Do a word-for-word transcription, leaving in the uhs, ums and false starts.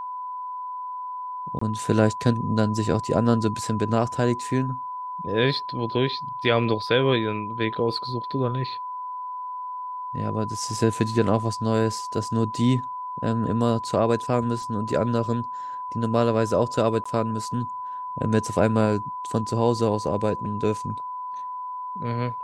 Und vielleicht könnten dann sich auch die anderen so ein bisschen benachteiligt fühlen. Echt? Wodurch? Die haben doch selber ihren Weg ausgesucht, oder nicht? Ja, aber das ist ja für die dann auch was Neues, dass nur die ähm, immer zur Arbeit fahren müssen und die anderen, die normalerweise auch zur Arbeit fahren müssen, ähm, jetzt auf einmal von zu Hause aus arbeiten dürfen. Mhm.